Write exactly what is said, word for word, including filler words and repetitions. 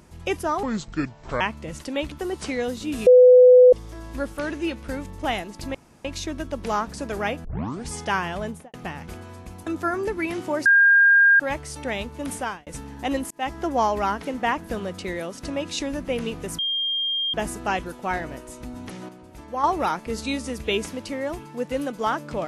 It's always good practice to make the materials you use. Refer to the approved plans to make sure that the blocks are the right style and setback. Confirm the reinforcement correct strength and size, and inspect the wall rock and backfill materials to make sure that they meet the specified requirements. Wall rock is used as base material within the block core.